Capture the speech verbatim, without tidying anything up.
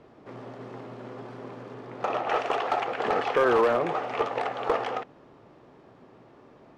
Start around.